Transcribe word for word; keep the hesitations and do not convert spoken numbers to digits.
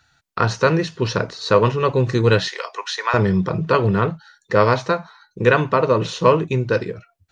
Estan disposats segons una configuració aproximadament pentagonal que abasta gran part del sòl interior.